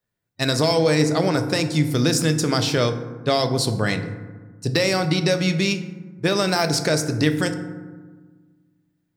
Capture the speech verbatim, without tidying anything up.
And as always, I want to thank you for listening to my show, Dog Whistle Branding. Today on D W B, Bill and I discuss the different